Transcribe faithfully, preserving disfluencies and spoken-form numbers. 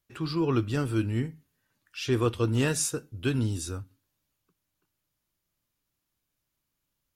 Toujours le bienvenu chez votre nièce Denise.